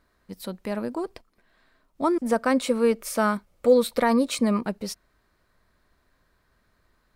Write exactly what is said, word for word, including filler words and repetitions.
девятьсот первый год, он заканчивается полустраничным описанием